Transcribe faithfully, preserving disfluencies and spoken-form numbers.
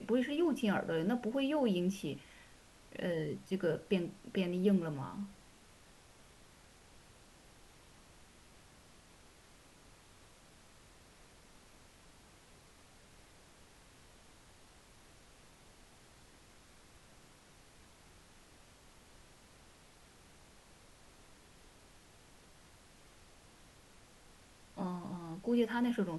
不会是又进耳朵里，那不会又引起呃这个变变硬了吗？嗯嗯，估计他那是种